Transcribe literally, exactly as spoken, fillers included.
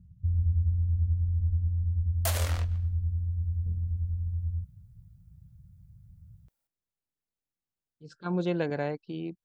इसका मुझे लग रहा है कि